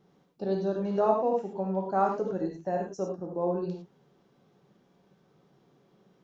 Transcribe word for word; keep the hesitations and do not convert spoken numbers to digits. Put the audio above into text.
Tre giorni dopo fu convocato per il terzo Pro Bowl in